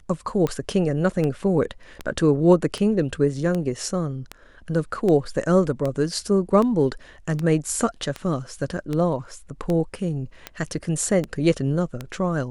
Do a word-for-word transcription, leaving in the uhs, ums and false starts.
Of course the king had nothing for it but to award the kingdom to his youngest son, and of course the elder brothers still grumbled and made such a fuss that at last the poor king had to consent to yet another trial.